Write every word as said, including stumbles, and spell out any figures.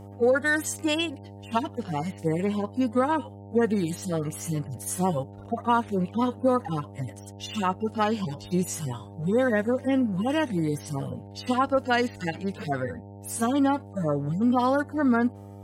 Order Staked. Shopify is there to help you grow. Whether you're selling scented soap or offering outdoor outfits, Shopify helps you sell wherever and whatever you're selling. Shopify's got you covered. Sign up for a one dollar per month